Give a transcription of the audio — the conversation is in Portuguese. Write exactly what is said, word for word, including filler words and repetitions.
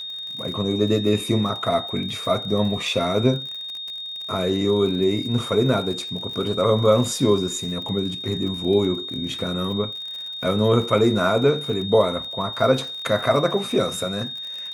Aí quando eu vi desci o macaco, ele de fato deu uma murchada. Aí eu olhei e não falei nada, tipo, meu companheiro já tava ansioso, assim, né? Com medo de perder voo e os caramba. Aí eu não falei nada, falei, bora, com a cara, de, com a cara da confiança, né?